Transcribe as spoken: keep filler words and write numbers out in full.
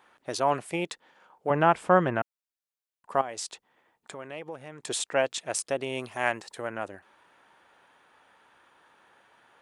His own feet were not firm enough for Christ to enable him to stretch a steadying hand to another.